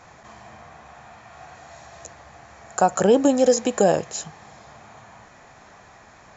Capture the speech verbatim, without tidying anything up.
как рыбы не разбегаются